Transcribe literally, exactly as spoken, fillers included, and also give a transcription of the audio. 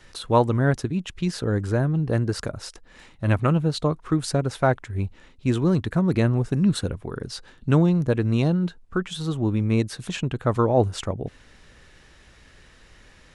while the merits of each piece are examined and discussed, and if none of his stock proves satisfactory, he is willing to come again with a new set of words, knowing that in the end, purchases will be made sufficient to cover all his trouble.